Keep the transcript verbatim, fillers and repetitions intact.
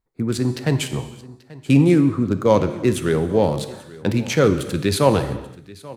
He was intentional. He knew who the God of Israel was, and he chose to dishonor him.